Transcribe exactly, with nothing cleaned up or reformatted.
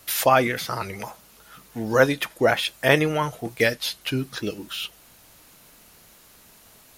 fierce animal, ready to crush anyone who gets too close.